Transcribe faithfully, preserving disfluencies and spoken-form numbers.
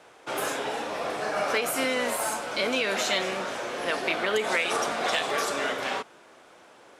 Places in the ocean that would be really great to protect.